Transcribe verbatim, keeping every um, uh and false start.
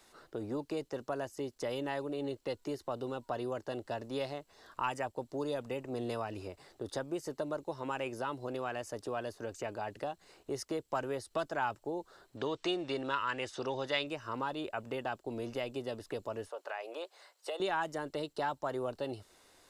तो UK triple S C चयन आयोग ने इन तैंतीस पदों में परिवर्तन कर दिया है। आज आपको पूरी अपडेट मिलने वाली है। तो छब्बीस सितंबर को हमारा एग्ज़ाम होने वाला है सचिवालय सुरक्षा गार्ड का। इसके प्रवेश पत्र आपको दो तीन दिन में आने शुरू हो जाएंगे। हमारी अपडेट आपको मिल जाएगी जब इसके प्रवेश पत्र आएंगे। चलिए आज जानते हैं क्या परिवर्तन